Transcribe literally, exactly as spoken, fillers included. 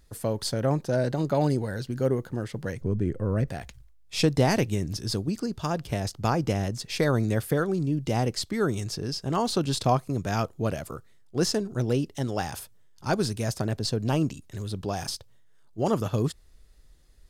folks, so don't uh, don't go anywhere as we go to a commercial break. We'll be right back. Shadadigans is a weekly podcast by dads sharing their fairly new dad experiences and also just talking about whatever. Listen, relate, and laugh. I was a guest on episode ninety, and it was a blast. One of the hosts